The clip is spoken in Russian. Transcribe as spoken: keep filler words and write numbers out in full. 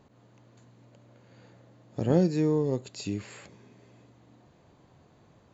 радио актив